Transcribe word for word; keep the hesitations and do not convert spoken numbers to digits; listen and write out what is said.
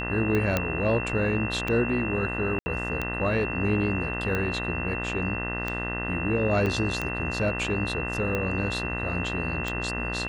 Here we have a well-trained, sturdy worker with a quiet meaning that carries conviction. He realizes the conceptions of thoroughness and conscientiousness.